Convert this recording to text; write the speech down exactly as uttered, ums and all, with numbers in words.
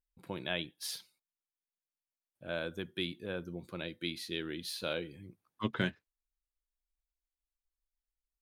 point eight. Uh, the B, uh, the one point eight B series. So okay.